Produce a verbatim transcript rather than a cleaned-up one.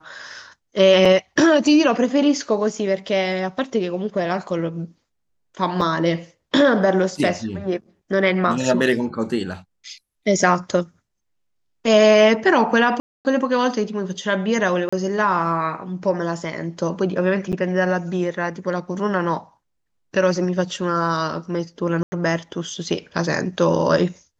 E ti dirò, preferisco così perché a parte che comunque l'alcol fa male berlo Sì, spesso, sì, quindi non è il bisogna massimo. bere con cautela. Esatto. Eh, però quella- quelle poche volte che tipo mi faccio la birra, quelle cose là un po' me la sento. Poi di- ovviamente dipende dalla birra, tipo la Corona no. Però se mi faccio una, come hai detto tu, la Norbertus, sì, la sento. eh.